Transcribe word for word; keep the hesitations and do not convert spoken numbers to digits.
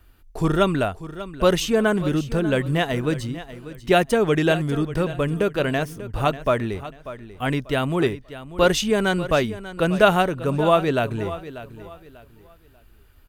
खुर्रमला पर्शियनांविरुद्ध लढण्याऐवजी त्याच्या वडिलांविरुद्ध बंड करण्यास भाग पाडले आणि त्यामुळे पर्शियनांपायी कंदाहार गमवावे लागले.